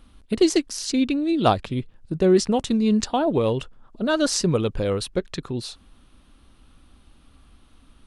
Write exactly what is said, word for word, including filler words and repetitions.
It is exceedingly likely that there is not in the entire world another similar pair of spectacles.